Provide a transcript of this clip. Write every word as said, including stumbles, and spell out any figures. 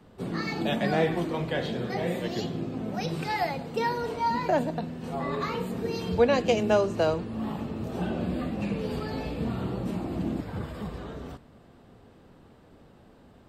And I put on cashier, okay? Thank you. We got a donut, ice cream. We're not getting those though.